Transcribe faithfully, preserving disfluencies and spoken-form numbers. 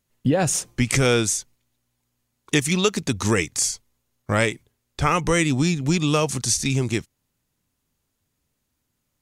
Yes. Because if you look at the greats, right, Tom Brady, we we love to see him get